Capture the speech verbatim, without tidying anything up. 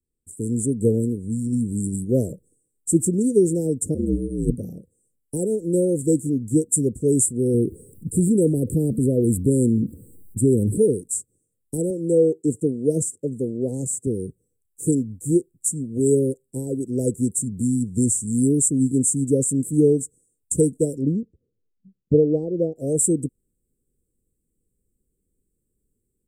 things are going really, really well. So to me, there's not a ton to worry about. I don't know if they can get to the place where, because, you know, my comp has always been Jalen Hurts. I don't know if the rest of the roster can get to where I would like it to be this year so we can see Justin Fields take that leap. But a lot of that also depends